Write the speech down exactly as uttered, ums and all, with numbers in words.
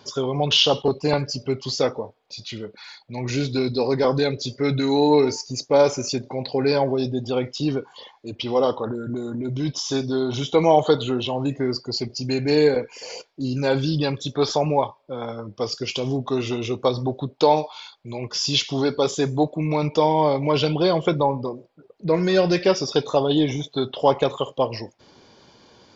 Ce serait vraiment de chapeauter un petit peu tout ça, quoi, si tu veux. Donc juste de, de regarder un petit peu de haut euh, ce qui se passe, essayer de contrôler, envoyer des directives. Et puis voilà, quoi. Le, le, le but, c'est de justement, en fait, je- j'ai envie que, que ce petit bébé, euh, il navigue un petit peu sans moi. Euh, parce que je t'avoue que je, je passe beaucoup de temps. Donc si je pouvais passer beaucoup moins de temps, euh, moi j'aimerais, en fait, dans, dans, dans le meilleur des cas, ce serait de travailler juste trois quatre heures par jour.